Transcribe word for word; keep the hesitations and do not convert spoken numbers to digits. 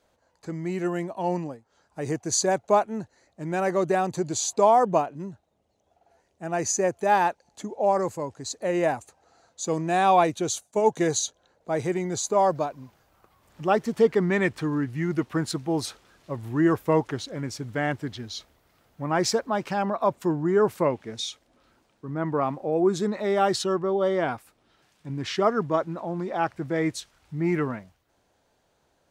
to metering only. I hit the set button, and then I go down to the star button, and I set that to autofocus, A F. So now I just focus by hitting the star button. I'd like to take a minute to review the principles of rear focus and its advantages. When I set my camera up for rear focus, remember I'm always in A I Servo A F, and the shutter button only activates metering.